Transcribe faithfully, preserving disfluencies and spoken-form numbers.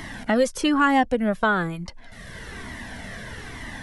I was too high up and refined.